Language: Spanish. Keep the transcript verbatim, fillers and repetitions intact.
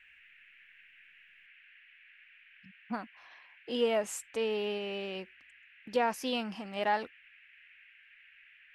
Ajá. Y este, ya así en general,